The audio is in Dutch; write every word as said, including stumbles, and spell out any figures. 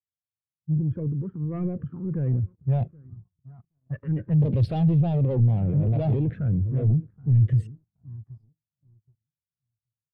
Niet om zo te borsten, maar waren wel persoonlijkheden. Ja. En, en de prestaties waren er ook maar, laten we eerlijk zijn. Ja.